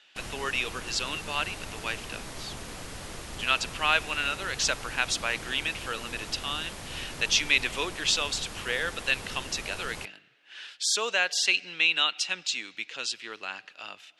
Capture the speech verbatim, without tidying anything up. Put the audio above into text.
authority over his own body, but the wife does. Do not deprive one another, except perhaps by agreement for a limited time, that you may devote yourselves to prayer, but then come together again, so that Satan may not tempt you because of your lack of